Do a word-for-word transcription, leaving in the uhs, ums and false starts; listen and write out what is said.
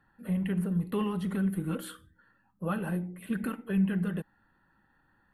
painted the mythological figures, while Hilker painted the